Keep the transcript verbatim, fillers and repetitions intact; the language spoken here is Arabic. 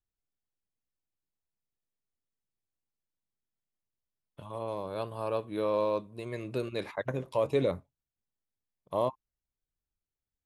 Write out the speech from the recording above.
اه يا نهار ابيض، دي من ضمن الحاجات القاتلة. اه.